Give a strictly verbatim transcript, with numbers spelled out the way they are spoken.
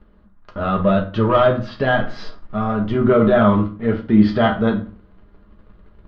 Uh, but derived stats uh, do go down if the stat that